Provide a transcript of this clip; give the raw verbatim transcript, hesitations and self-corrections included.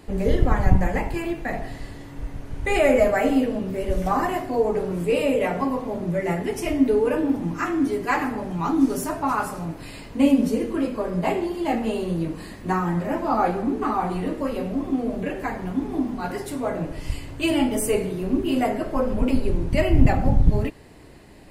வளர்ந்தள கெரிப்ப பேழ வயிறும் வெறும் பாரகோடும் வேழ முகமும் விளங்கு செந்தூரமும் அஞ்சு கரமும் அங்குச பாசமும் நெஞ்சில் குடிக்கொண்ட நீலமேனியும் நான்றவாயும் நாளிரு புயமும் மூன்று கண்ணும் மும்மது சுவடும் இரண்டு செவியும் இலங்கு பொன்முடியும் திரண்ட முப்பொறி